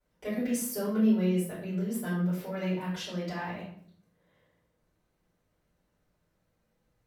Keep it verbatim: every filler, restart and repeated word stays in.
There could be so many ways that we lose them before they actually die.